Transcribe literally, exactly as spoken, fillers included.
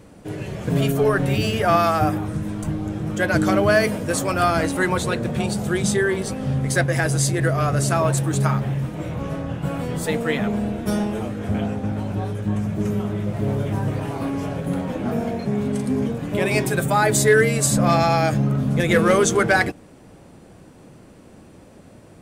The P four D uh, Dreadnought Cutaway. This one uh, is very much like the P three series, except it has the cedar, uh, the solid spruce top. Same preamp. Getting into the five series, uh, gonna get rosewood back.